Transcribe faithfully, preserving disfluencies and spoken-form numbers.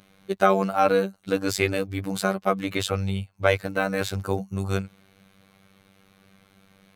Town आरो लोगोसेनो बिबुंसार पाब्लिकेशननि बायखोन्दा नेरसोनखौ नुगोन।